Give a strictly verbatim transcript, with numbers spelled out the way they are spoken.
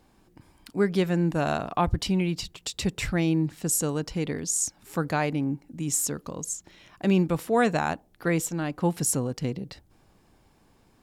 we're given the opportunity to, to train facilitators for guiding these circles. I mean, before that, Grace and I co-facilitated.